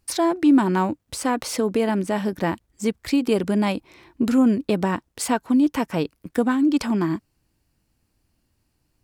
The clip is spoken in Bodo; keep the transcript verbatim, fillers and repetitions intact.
लेथ्रा बिमानाव फिसा फिसौ बेराम जाहोग्रा जिबख्रि देरबोनाय भ्रुण एबा फिसाख'नि थाखाय गोबां गिथावना।